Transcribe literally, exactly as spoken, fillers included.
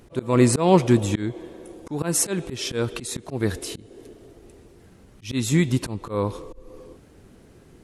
devant les anges de Dieu pour un seul pécheur qui se convertit. Jésus dit encore :